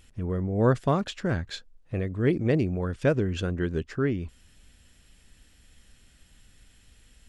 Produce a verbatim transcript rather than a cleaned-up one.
There were more fox tracks, and a great many more feathers under the tree.